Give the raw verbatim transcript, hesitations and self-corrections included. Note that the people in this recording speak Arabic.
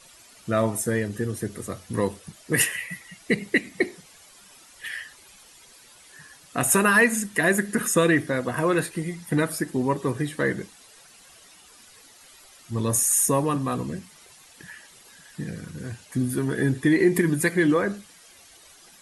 لا هو بس هي مئتين وستة صح، برافو. اصل انا عايزك عايزك تخسري، فبحاول اشككك في نفسك وبرضه مفيش فايده. ملصمه المعلومات. يا- انت انت انت اللي بتذاكري الوقت.